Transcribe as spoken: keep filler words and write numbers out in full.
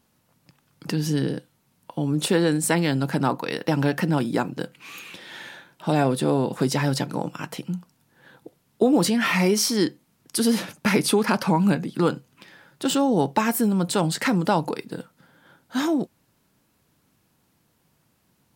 就是我们确认三个人都看到鬼了，两个人看到一样的。后来我就回家又讲给我妈听，我母亲还是就是摆出她同样的理论，就说我八字那么重是看不到鬼的。然后